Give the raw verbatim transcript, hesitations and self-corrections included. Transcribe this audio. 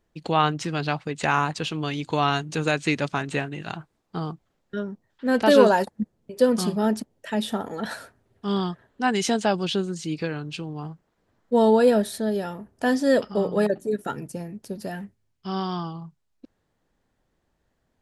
一关，基本上回家就是门一关，就在自己的房间里了。嗯，嗯，那但是对我来说，你这种情嗯况简直太爽了。嗯，那你现在不是自己一个人住吗？我我有舍友，但是我我有嗯自己的房间，就这样。啊。